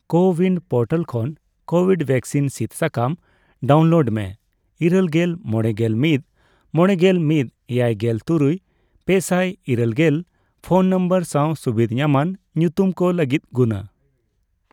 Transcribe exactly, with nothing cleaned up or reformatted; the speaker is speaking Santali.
ᱠᱳᱼᱣᱤᱱ ᱯᱳᱨᱴᱟᱞ ᱠᱷᱚᱱ ᱠᱳᱣᱤᱰ ᱣᱮᱠᱥᱤᱱ ᱥᱤᱫ ᱥᱟᱠᱟᱢ ᱰᱟᱣᱩᱱᱞᱳᱰ ᱢᱮ ᱤᱨᱟᱹᱞᱜᱮᱞ, ᱢᱚᱲᱮᱜᱮᱞ ᱢᱤᱫ, ᱢᱚᱲᱮᱜᱮᱞ ᱢᱤᱫ, ᱮᱭᱟᱭᱜᱮᱞ ᱛᱩᱨᱩᱭ, ᱯᱮᱥᱟᱭ ᱤᱨᱟᱹᱞᱜᱮᱞ ᱯᱷᱚᱱ ᱱᱚᱢᱵᱚᱨ ᱥᱟᱣ ᱥᱩᱵᱤᱫᱷ ᱧᱟᱢᱟᱱ ᱧᱩᱛᱩᱢ ᱠᱚ ᱞᱟᱹᱜᱤᱫ ᱜᱩᱱᱟ